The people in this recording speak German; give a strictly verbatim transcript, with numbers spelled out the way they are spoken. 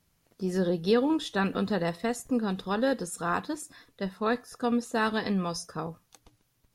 Diese Regierung stand unter der festen Kontrolle des Rates der Volkskommissare in Moskau.